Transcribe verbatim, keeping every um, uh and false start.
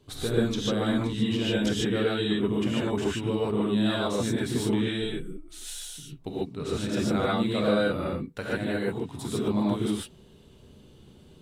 Ten třeba jenom tím, že nepřebírají doporučenou poštu hodně a vlastně ty soudy, pokud zase nejsem právník, ale tak nějak jako pokud se to pamatuju